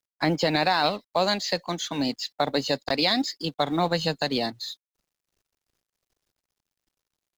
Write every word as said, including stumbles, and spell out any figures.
En general, poden ser consumits per vegetarians i per no vegetarians.